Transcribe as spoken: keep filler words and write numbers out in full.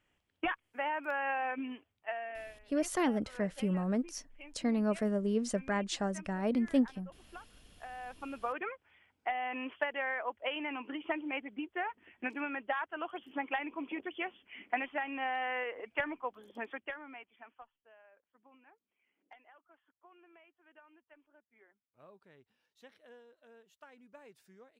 Ja, we hebben... Uh, he was silent for a few moments, turning over the leaves of Bradshaw's guide and thinking. Van de bodem. En verder op één en op drie centimeter diepte. En dat doen we met dataloggers, dat zijn kleine computertjes. En er zijn uh, thermokoppels, dus een soort thermometers zijn vast uh, verbonden. En elke seconde meten we dan de temperatuur. Oké. Okay. Zeg, uh, uh, sta je nu bij het vuur? Ik